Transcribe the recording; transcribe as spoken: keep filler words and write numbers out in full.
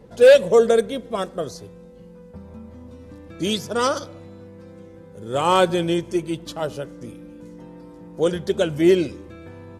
stake holder की partnership, तीसरा राजनीतिक इच्छा शक्ति, पॉलिटिकल विल,